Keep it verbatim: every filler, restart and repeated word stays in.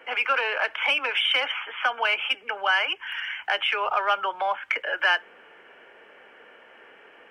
Have you got a, a team of chefs somewhere hidden away at your Arundel Mosque that